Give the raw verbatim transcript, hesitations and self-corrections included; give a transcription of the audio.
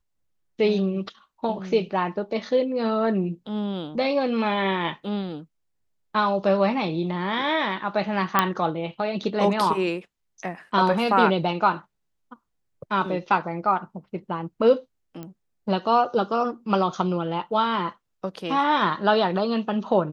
จริงอืมหอืมกสิบล้านตัวไปขึ้นเงินอืได้มเงินมาอืมเอาไปไว้ไหนดีนะเอาไปธนาคารก่อนเลยเพราะยังคิดอะโอเคไรไม่ออกอ่ะเอาเอาไปให้มันไปอยู่ฝากในแบงก์ก่อนอ่าไปอืมฝากแบงก์ก่อนหกสิบล้านปุ๊บอืมแล้วก็แล้วก็มาลองคำนวณแล้วว่าโอเคถ้าเราอยากได้เงินปันผล